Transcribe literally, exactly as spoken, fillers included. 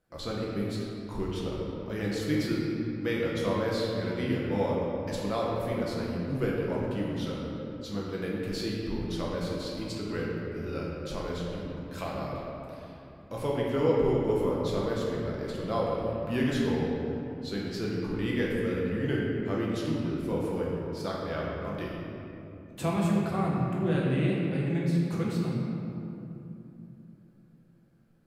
Og så ikke mindst kunstner. Og i hans fritid maler Thomas malerier, hvor astronauten befinder sig i uvante omgivelser, som man blandt andet kan se på Thomas' Instagram, der hedder Thomas Kranart. Og for at blive klogere på, hvorfor Thomas maler astronauter i Birkeskov, så inviterede min kollega Frederik Lyne har vi i studiet for at få en snak mere om det. Thomas Kranart, du er læge og ikke mindst kunstner.